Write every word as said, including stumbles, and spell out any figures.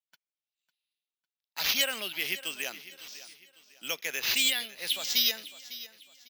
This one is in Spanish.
Así eran los viejitos de antes. Lo que decían, eso hacían.